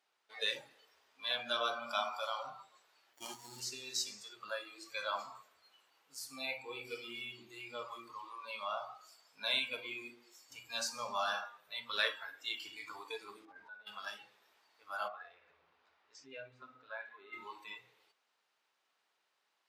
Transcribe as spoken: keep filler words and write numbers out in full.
मैं अहमदाबाद में काम कर रहा हूँ, दूर दूर से सिंथेटिक प्लाई यूज़ कर रहा हूँ। इसमें कोई कभी देही का कोई प्रॉब्लम नहीं हुआ, नहीं कभी थिकनेस में हुआ है, नहीं प्लाई फटती है, खिल्ली तो होते तो कभी फटता नहीं, मलाई ये बराबर है। इसलिए हम सब क्लाइंट को यही बोलते हैं